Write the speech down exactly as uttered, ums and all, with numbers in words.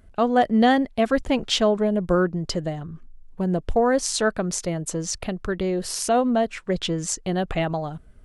Oh, let none ever think children a burden to them, when the poorest circumstances can produce so much riches in a Pamela.